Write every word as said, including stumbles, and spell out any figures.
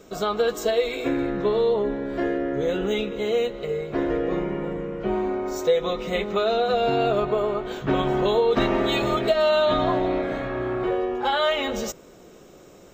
on the table, willing and able, stable, capable of holding you down. I am just